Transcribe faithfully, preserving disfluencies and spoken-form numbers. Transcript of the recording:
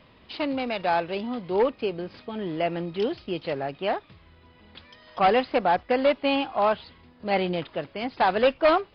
में मैं डाल रही हूँ दो टेबलस्पून लेमन जूस, ये चला गया। कॉलर से बात कर लेते हैं और मैरिनेट करते हैं। अस्सलाम वालेकुम।